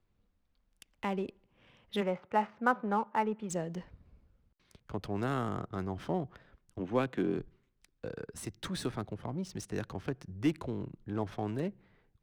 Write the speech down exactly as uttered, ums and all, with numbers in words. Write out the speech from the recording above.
Allez, je laisse place maintenant à l'épisode. Quand on a un, un enfant, on voit que euh, c'est tout sauf un conformisme. C'est-à-dire qu'en fait, dès que l'enfant naît,